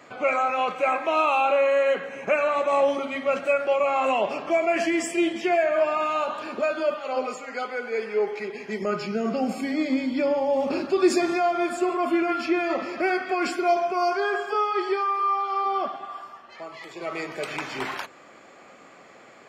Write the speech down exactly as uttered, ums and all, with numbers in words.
Quella notte al mare e la paura di quel temporale come ci stringeva le tue parole sui capelli e gli occhi, immaginando un figlio, tu disegnavi il suo profilo in cielo e poi strappavi il foglio. Quanto si lamenta Gigi.